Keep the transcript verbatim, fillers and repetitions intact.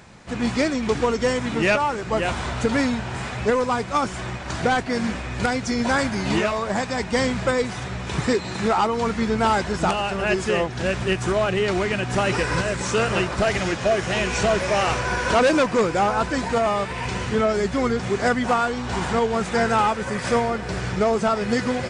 The beginning before the game even yep. started, but yep. to me, they were like us back in nineteen ninety. You yep. know, had that game face. You know, I don't want to be denied this no, opportunity. That's so. it. It's right here. We're going to take it, and they've certainly taken it with both hands so far. No, they look good. I, I think uh, you know they're doing it with everybody. There's no one standing out. Obviously, Sean knows how to nickel.